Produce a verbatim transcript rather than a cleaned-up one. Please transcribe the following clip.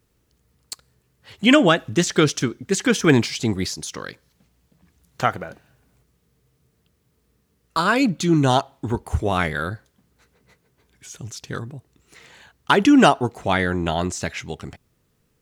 You know what? This goes to this goes to an interesting recent story. Talk about it. I do not require... This sounds terrible. I do not require non-sexual companions.